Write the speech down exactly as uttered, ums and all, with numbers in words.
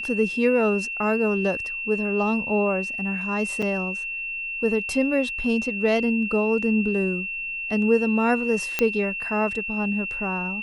To the heroes Argo looked, with her long oars and her high sails, with her timbers painted red and gold and blue, and with a marvellous figure carved upon her prow.